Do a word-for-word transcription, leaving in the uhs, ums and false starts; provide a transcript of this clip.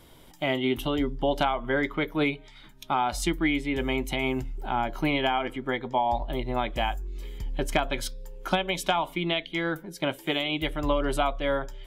and you can totally bolt out very quickly. Uh, super easy to maintain, uh, clean it out if you break a ball, anything like that. It's got the clamping style feed neck here. It's going to fit any different loaders out there.